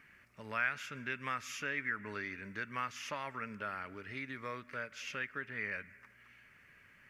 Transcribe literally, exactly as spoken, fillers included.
Alas, and did my Savior bleed, and did my Sovereign die, would he devote that sacred head